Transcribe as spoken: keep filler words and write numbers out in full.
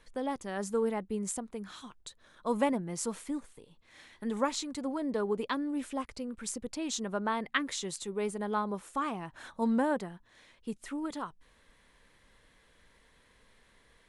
the letter as though it had been something hot, or venomous, or filthy, and rushing to the window with the unreflecting precipitation of a man anxious to raise an alarm of fire or murder, he threw it up.